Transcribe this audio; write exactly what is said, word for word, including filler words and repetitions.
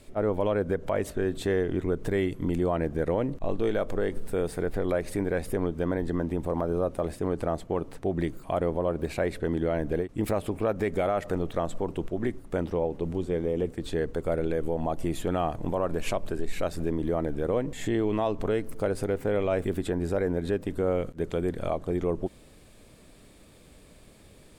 Are o valoare de paisprezece virgulă trei milioane de roni. Al doilea proiect se referă la extinderea sistemului de management informatizat al sistemului de transport public. Are o valoare de șaisprezece milioane de lei. Infrastructura de garaj pentru transportul public, pentru autobuzele electrice pe care le vom achiziționa, în valoare de șaptezeci și șase de milioane de roni. Și un alt proiect care se referă la eficientizare energetică de clădiri, a clădirilor publice.